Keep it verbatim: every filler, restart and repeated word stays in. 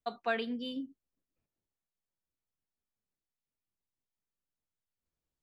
अब पढ़ेंगी।